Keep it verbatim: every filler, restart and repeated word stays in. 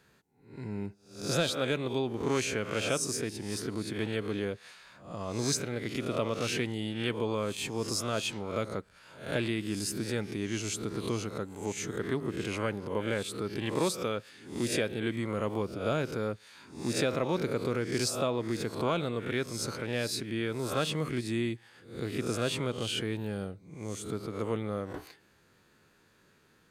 Знаешь, наверное, было бы проще прощаться с этим, если бы у тебя не были, ну, выстроены какие-то там отношения, и не было чего-то значимого, да, как коллеги или студенты. Я вижу, что ты тоже как бы в общую копилку переживаний добавляешь, что это не просто уйти от нелюбимой работы, да, это уйти от работы, которая перестала быть актуальна, но при этом сохраняет в себе, ну, значимых людей, какие-то значимые отношения, ну, что это довольно